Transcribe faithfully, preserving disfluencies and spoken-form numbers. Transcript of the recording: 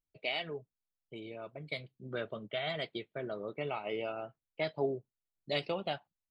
cá luôn. Thì ờ, bánh canh về phần cá là chị phải lựa cái loại ờ, cá thu, đa số ta